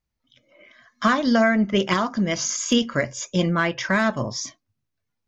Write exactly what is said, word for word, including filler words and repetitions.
I learned the alchemist's secrets in my travels.